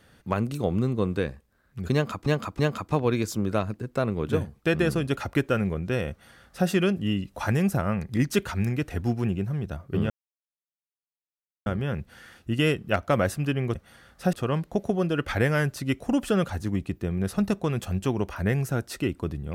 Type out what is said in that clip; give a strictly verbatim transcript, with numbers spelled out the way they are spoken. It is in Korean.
만기가 없는 건데 그냥 갚, 그냥 갚, 그냥 갚아버리겠습니다 했다는 거죠. 네, 때 돼서 음. 이제 갚겠다는 건데 사실은 이 관행상 일찍 갚는 게 대부분이긴 합니다. 왜냐하면 음. 이게 아까 말씀드린 것 사실처럼 코코본드를 발행하는 측이 콜옵션을 가지고 있기 때문에 선택권은 전적으로 발행사 측에 있거든요.